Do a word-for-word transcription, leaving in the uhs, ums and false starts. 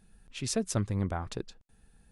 She said something about it.